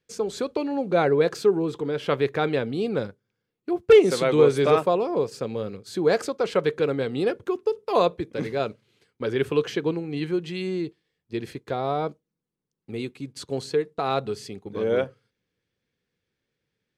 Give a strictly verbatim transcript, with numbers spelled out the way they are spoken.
Se eu tô num lugar, o Axl Rose começa a chavecar a minha mina, eu penso duas gostar? vezes. Eu falo, nossa, mano, se o Axl tá chavecando a minha mina é porque eu tô top, tá ligado? Mas ele falou que chegou num nível de, de ele ficar meio que desconcertado, assim, com o bagulho. É.